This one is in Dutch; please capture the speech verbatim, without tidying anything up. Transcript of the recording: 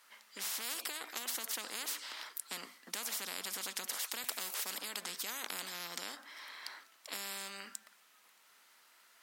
Zeker als dat zo is. En dat is de reden dat ik dat gesprek ook van eerder dit jaar aanhaalde. Um,